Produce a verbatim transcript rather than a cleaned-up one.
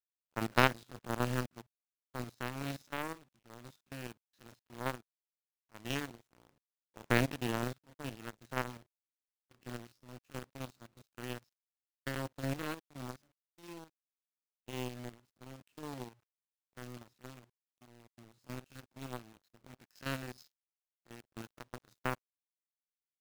Por ejemplo, cuando estaba en el estado, digamos que se les tuvo amigos o gente que digamos como yo la empezaron porque me gusta mucho ver cómo están construidas. Pero también lo hago como más activo y me gusta mucho la animación. Me gusta mucho hacer como la animación con pixeles, eh, con esta Photoshop.